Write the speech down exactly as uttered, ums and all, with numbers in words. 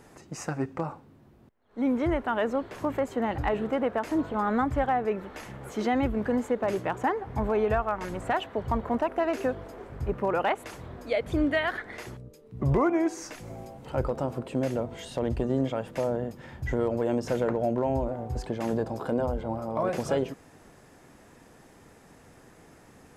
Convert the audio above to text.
Ils ne savaient pas. LinkedIn est un réseau professionnel. Ajoutez des personnes qui ont un intérêt avec vous. Si jamais vous ne connaissez pas les personnes, envoyez-leur un message pour prendre contact avec eux. Et pour le reste, il y a Tinder. Bonus! Ah, Quentin, il faut que tu m'aides là. Je suis sur LinkedIn, j'arrive pas. Je veux envoyer un message à Laurent Blanc euh, parce que j'ai envie d'être entraîneur et j'aimerais avoir ah ouais, des conseils. Ouais,